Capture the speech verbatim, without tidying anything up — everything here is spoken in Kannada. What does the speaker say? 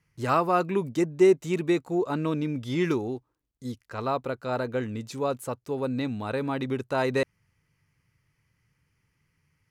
ಯಾವಾಗ್ಲೂ ಗೆದ್ದೇ ತೀರ್ಬೇಕು ಅನ್ನೋ ನಿಮ್ ಗೀಳು ಈ ಕಲಾ ಪ್ರಕಾರಗಳ್ ನಿಜ್ವಾದ್ ಸತ್ವವನ್ನೇ ಮರೆಮಾಡಿಬಿಡ್ತಾ ಇದೆ.